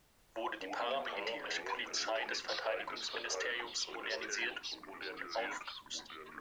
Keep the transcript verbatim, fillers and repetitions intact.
wurde die paramilitärische Polizei des Verteidigungsministeriums modernisiert und aufgelöst.